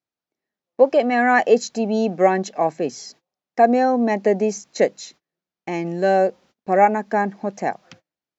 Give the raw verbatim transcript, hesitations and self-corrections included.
Bukit Merah H D B Branch Office, Tamil Methodist Church and Le Peranakan Hotel